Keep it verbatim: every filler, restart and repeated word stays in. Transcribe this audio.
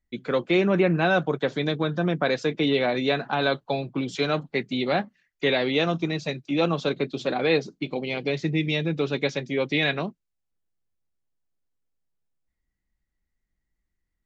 Y creo que no harían nada porque a fin de cuentas me parece que llegarían a la conclusión objetiva que la vida no tiene sentido a no ser que tú se la ves. Y como ya no tiene sentimiento, entonces ¿qué sentido tiene, no?